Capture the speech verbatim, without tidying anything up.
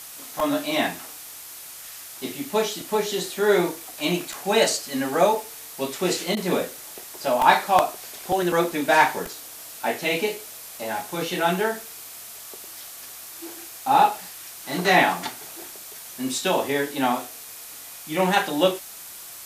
from the end. If you push, push this through, any twist in the rope will twist into it. So I call it pulling the rope through backwards. I take it and I push it under, up and down. And still here, you know, you don't have to look